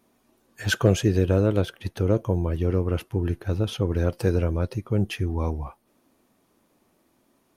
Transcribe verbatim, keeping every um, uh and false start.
Es considerada la escritora con mayor obras publicadas sobre arte dramático en Chihuahua.